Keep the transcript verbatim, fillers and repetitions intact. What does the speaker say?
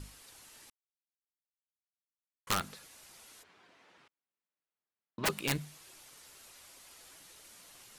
front. Look in